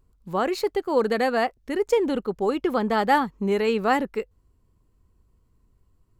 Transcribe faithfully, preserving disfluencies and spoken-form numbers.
வருஷத்துக்கு ஒரு தடவ திருச்செந்தூருக்கு போயிட்டு வந்தா தான் நிறைவா இருக்கு.